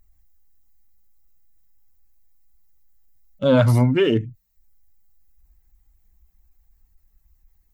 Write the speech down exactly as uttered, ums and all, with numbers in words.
É, vamos ver.